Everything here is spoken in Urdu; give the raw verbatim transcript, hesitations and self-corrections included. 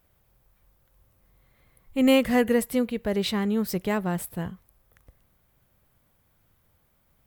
انہیں گھر گرہستیوں کی پریشانیوں سے کیا واسطہ؟